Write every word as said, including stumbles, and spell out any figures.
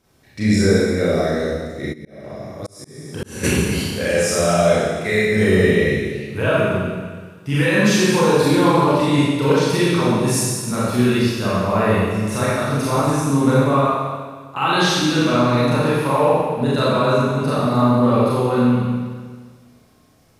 diese Niederlage gegen Japan. Was ist besser geht nicht. Werbung. Die W M steht vor der Tür und auch die Deutsche Telekom ist natürlich dabei. Sie zeigt ab dem zwanzigsten November alle Spiele bei Magenta T V. Mit dabei sind unter anderem Moderatorin